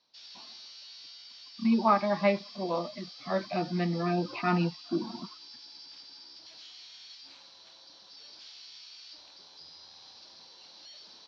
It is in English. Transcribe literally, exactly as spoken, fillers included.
Sweetwater High School is part of Monroe County Schools.